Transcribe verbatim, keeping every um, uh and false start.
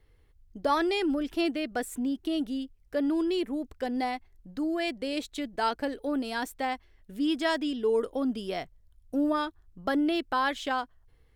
दौनें मुल्खें दे बसनीकें गी कनूनी रूप कन्नै दुए देश च दाखल होने आस्तै वीजा दी लोड़ होंदी ऐ, उ'आं ब'न्ने पार शा